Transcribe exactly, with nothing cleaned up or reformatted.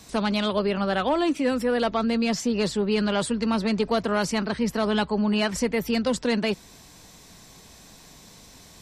Esta mañana el Gobierno de Aragón, la incidencia de la pandemia sigue subiendo. En las últimas veinticuatro horas se han registrado en la comunidad setecientos treinta y